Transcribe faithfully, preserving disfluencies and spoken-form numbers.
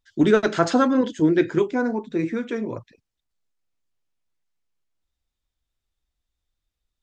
우리가 다 찾아보는 것도 좋은데 그렇게 하는 것도 되게 효율적인 것 같아.